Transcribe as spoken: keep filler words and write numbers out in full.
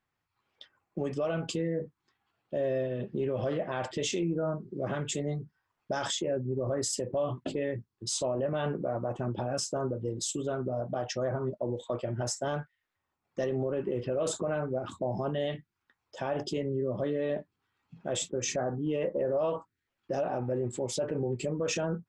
امیدوارم که نیروهای ارتش ایران و همچنین بخشی از نیروهای سپاه که سالمن و وطن پرستن و دلسوزن و بچه های همین آب و خاکم هستن در این مورد اعتراض کنن و خواهان ترک نیروهای هشت شعبی عراق در اولین فرصت ممکن باشن